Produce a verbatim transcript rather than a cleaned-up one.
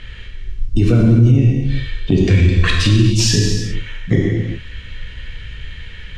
И во мне летают птицы.